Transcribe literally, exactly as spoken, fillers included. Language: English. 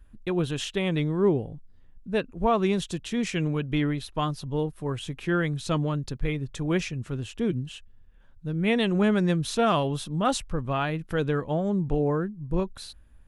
it was a standing rule that while the institution would be responsible for securing someone to pay the tuition for the students, the men and women themselves must provide for their own board, books,